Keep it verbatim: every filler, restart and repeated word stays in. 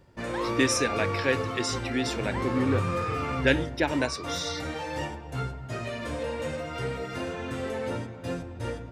qui dessert la Crète est situé sur la commune d'Halikarnassos.